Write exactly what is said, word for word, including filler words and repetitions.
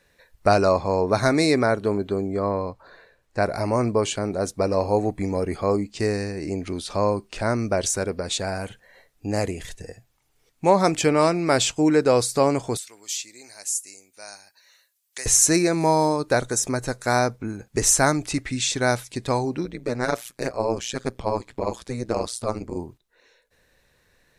بلاها و همه مردم دنیا در امان باشند از بلاها و بیماری هایی که این روزها کم بر سر بشر نریخته. ما همچنان مشغول داستان خسرو و شیرین هستیم و قصه ما در قسمت قبل به سمتی پیش رفت که تا حدودی به نفع عاشق پاک باخته داستان بود